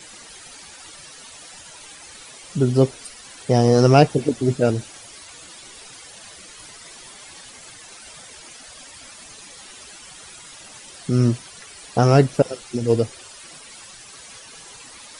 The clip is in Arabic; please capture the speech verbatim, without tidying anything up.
بالظبط. يعني انا معاك في الحته دي فعلا. امم. انا معاك فعلا في الموضوع ده.